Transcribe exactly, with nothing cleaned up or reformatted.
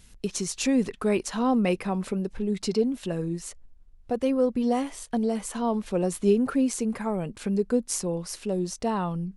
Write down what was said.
It is true that great harm may come from the polluted inflows, but they will be less and less harmful as the increasing current from the good source flows down.